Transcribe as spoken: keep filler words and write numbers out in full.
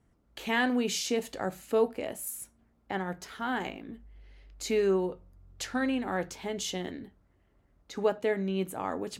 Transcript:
Can we shift our focus and our time to turning our attention to what their needs are, which